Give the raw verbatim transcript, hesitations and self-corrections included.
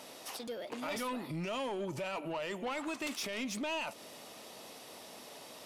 to do it in this I don't way. know that way. Why would they change math?